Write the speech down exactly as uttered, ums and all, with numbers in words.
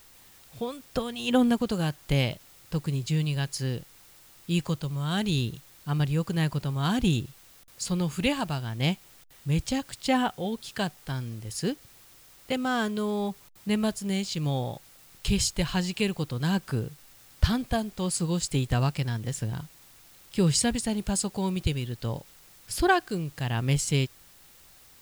本当にいろんなことがあって、特にじゅうにがついいこともあり、あまり良くないこともあり、その振れ幅がねめちゃくちゃ大きかったんです。でまああの年末年始も決して弾けることなく淡々と過ごしていたわけなんですが、今日久々にパソコンを見てみると、そらくんからメッセージ、